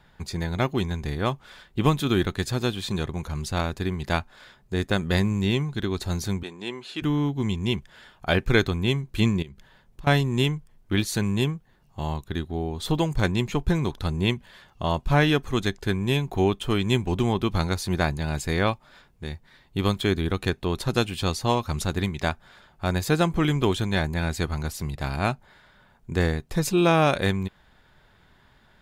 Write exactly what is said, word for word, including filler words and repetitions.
진행을 하고 있는데요. 이번 주도 이렇게 찾아주신 여러분 감사드립니다. 네, 일단 맨님, 그리고 전승빈님, 히루구미님, 알프레도님, 빈님, 파인님, 윌슨님, 어, 그리고 소동파님, 쇼팽녹터님, 어, 파이어 프로젝트님, 고초이님 모두 모두 반갑습니다. 안녕하세요. 네, 이번 주에도 이렇게 또 찾아주셔서 감사드립니다. 아, 네, 세잔폴님도 오셨네요. 안녕하세요. 반갑습니다. 네, 테슬라 M님.